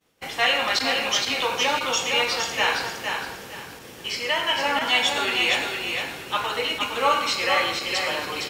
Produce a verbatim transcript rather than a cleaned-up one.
Θέλω να μας δημιουργήσει το πλέον προσφυλές σε αυτά. Η σειρά «Να γράφω μια ιστορία» αποτελεί την πρώτη σειρά ελληνικής παραγωγής